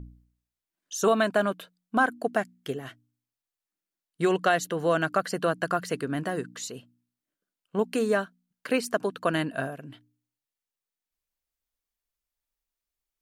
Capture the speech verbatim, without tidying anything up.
Suomentanut Markku Päkkilä. Julkaistu vuonna kaksituhattakaksikymmentäyksi. Lukija Krista Putkonen-Örn.